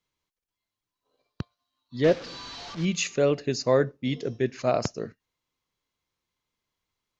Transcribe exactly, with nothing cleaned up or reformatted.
Yet each felt his heart beat a bit faster.